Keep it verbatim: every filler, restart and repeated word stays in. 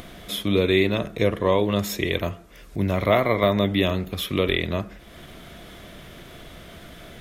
Sulla rena errò una sera, una rara rana bianca sulla rena